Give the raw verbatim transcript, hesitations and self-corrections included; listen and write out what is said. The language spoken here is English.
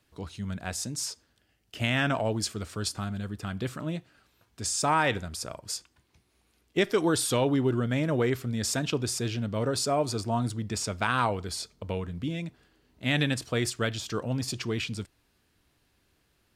human essence can always, for the first time and every time differently, decide themselves. If it were so, we would remain away from the essential decision about ourselves as long as we disavow this abode in being, and in its place register only situations of